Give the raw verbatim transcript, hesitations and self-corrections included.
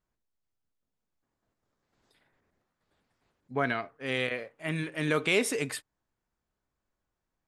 Bueno, eh, en, en lo que es